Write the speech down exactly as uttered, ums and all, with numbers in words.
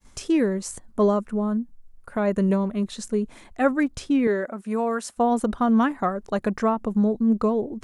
Tears, beloved one, cried the gnome anxiously. Every tear of yours falls upon my heart like a drop of molten gold.